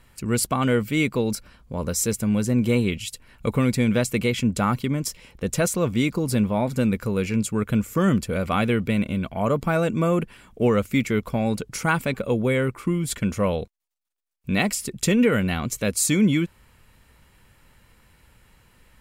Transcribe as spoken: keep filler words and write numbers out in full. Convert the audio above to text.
to responder vehicles while the system was engaged. According to investigation documents, the Tesla vehicles involved in the collisions were confirmed to have either been in autopilot mode or a feature called traffic-aware cruise control. Next, Tinder announced that soon users